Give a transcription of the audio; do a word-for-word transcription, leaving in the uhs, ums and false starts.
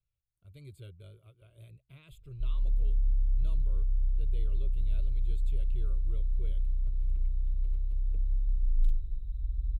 I think it's a, a, an astronomical number that they are looking at. Let me just check here real quick.